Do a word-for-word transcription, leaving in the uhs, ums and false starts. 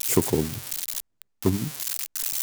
Çok oldu. Hı hı.